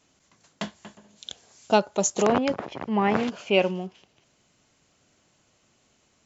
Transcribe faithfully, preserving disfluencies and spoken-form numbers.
как построить майнинг ферму